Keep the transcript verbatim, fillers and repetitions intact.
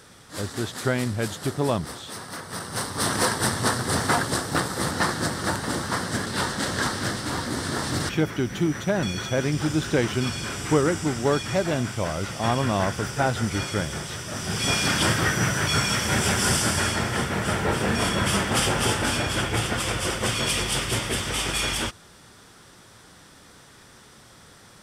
as this train heads to Columbus. Shifter two ten is heading to the station where it will work head-end cars on and off of passenger trains.